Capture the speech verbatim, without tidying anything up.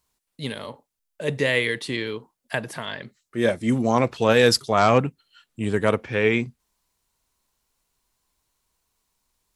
you know, a day or two at a time. But yeah, if you want to play as Cloud, you either got to pay